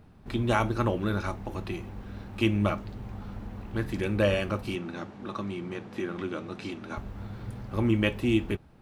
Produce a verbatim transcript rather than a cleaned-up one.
กินยาเป็นขนมเลยนะครับปกติกินแบบเม็ดสีแดงๆก็กินครับแล้วก็มีเม็ดสีเหลืองๆก็กินครับแล้วก็มีเม็ดที่เป็น